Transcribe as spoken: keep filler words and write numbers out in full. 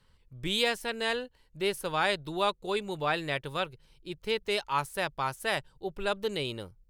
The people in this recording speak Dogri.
बीऐस्सऐन्नऐल्ल दे स्वाय दूआ कोई मोबाइल नेटवर्क इत्थै ते आस्सै-पास्सै उपलब्ध नेईं न।